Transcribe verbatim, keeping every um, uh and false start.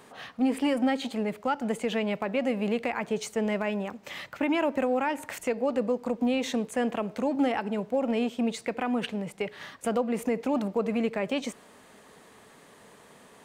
внесли значительный вклад в достижение победы в Великой Отечественной войне. К примеру, Первоуральск в те годы был крупнейшим центром трубной, огнеупорной и химической промышленности. За доблестный труд в годы Великой Отечественной